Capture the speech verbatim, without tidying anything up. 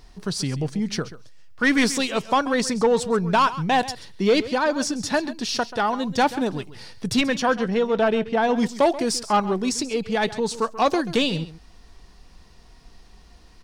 foreseeable future. Previously, if fundraising goals were not met, the A P I was intended to shut down indefinitely. The team in charge of Halo dot A P I will be focused on releasing A P I tools for other games